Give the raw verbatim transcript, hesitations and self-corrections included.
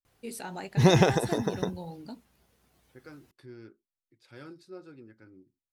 일사 아 막 약간 한라산 이런 건가? 약간 그 자연 친화적인 약간